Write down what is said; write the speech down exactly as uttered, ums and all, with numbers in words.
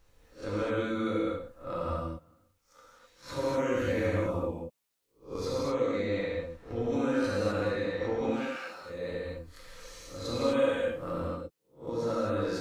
정말 그 어, 서로를 배려하고 서로에게 복음을 전하되 복음을 예, 정말 어,